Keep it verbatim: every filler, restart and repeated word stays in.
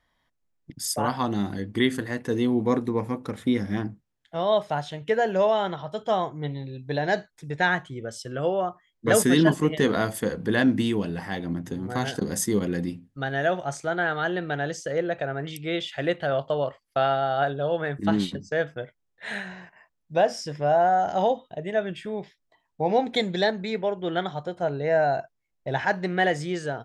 الصراحة أنا أجري في الحتة دي وبرضه بفكر فيها يعني. اه، فعشان كده اللي هو انا حاططها من البلانات بتاعتي، بس اللي هو لو بس دي فشلت المفروض هنا. تبقى في بلان بي ولا حاجة، ما ما تنفعش انا تبقى سي ولا دي. ما انا لو اصلا انا يا معلم، ما انا لسه قايل لك انا ماليش جيش حلتها يعتبر، فاللي هو ما ينفعش مم. اسافر. بس فاهو ادينا بنشوف. وممكن بلان بي برضو اللي انا حاططها، اللي هي الى حد ما لذيذة،